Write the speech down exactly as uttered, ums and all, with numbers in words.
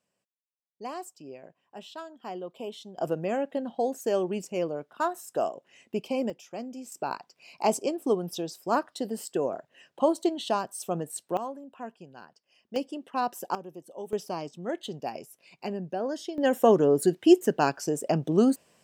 Last year, a Shanghai location of American wholesale retailer Costco became a trendy spot as influencers flocked to the store, posting shots from its sprawling parking lot, making props out of its oversized merchandise, and embellishing their photos with pizza boxes and blue